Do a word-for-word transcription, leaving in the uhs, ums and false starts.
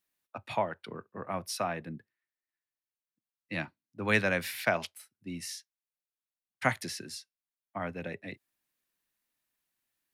apart or or outside. And yeah, the way that I've felt these practices are that I, I